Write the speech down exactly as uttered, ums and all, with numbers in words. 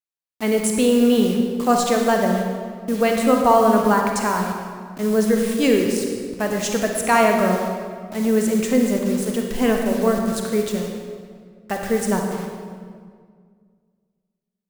And it's being me, Kostya Levin, who went to a ball in a black tie, and was refused by the Strubetskaya girl, and who is intrinsically such a pitiful, worthless creature. That proves nothing.